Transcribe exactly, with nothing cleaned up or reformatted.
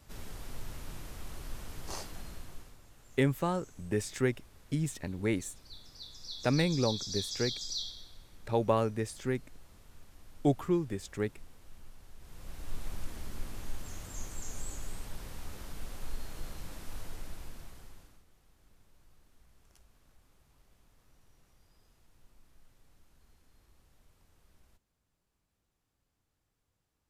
Imphal district is and west, Tamenglong district, Thoubal district, Ukhrul district,